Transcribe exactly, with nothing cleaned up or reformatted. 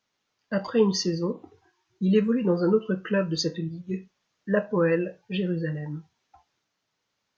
Après une saison, il évolue dans un autre club de cette ligue, l'Hapoël Jérusalem.